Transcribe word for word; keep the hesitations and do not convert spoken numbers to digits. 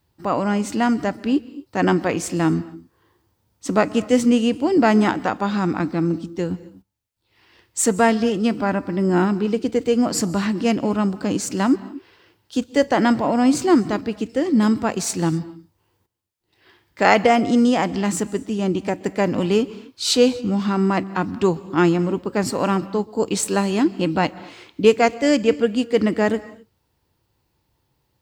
Nampak orang Islam tapi tak nampak Islam. Sebab kita sendiri pun banyak tak faham agama kita. Sebaliknya para pendengar, bila kita tengok sebahagian orang bukan Islam, kita tak nampak orang Islam tapi kita nampak Islam. Keadaan ini adalah seperti yang dikatakan oleh Syekh Muhammad Abduh, ha, yang merupakan seorang tokoh Islam yang hebat. Dia kata dia pergi ke negara